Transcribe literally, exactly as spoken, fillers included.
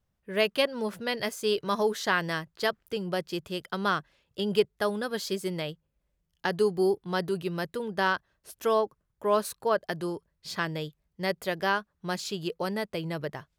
Racket movement ꯑꯁꯤ ꯃꯍꯧꯁꯥꯅ ꯆꯞ ꯇꯤꯡꯕ ꯆꯤꯊꯦꯛ ꯑꯃ ꯏꯪꯒꯤꯠ ꯇꯧꯅꯕ ꯁꯤꯖꯤꯟꯅꯩ, ꯑꯗꯨꯕꯨ ꯃꯗꯨꯒꯤ ꯃꯇꯨꯡꯗ ꯁꯇ꯭ꯔꯣꯛ ꯀ꯭ꯔꯣꯁꯀꯣꯔꯠ ꯑꯗꯨ ꯁꯥꯟꯅꯩ, ꯅꯠꯇ꯭ꯔꯒ ꯃꯁꯤꯒꯤ ꯑꯣꯟꯅ ꯇꯩꯅꯕꯗ꯫